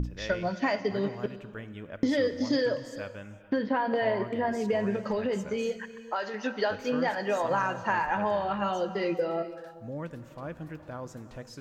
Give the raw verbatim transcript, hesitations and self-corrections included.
什么菜系都是，就是是四川对四川那边，比如说口水鸡啊，就就比较经典的这种辣菜，然后还有这个